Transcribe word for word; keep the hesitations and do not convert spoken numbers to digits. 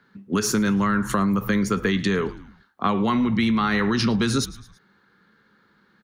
listen and learn from the things that they do. Uh, one would be my original business.